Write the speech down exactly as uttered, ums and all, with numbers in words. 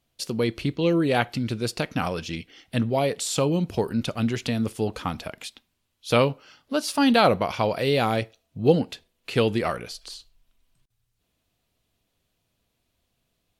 the way people are reacting to this technology and why it's so important to understand the full context. So let's find out about how A I won't kill the artists.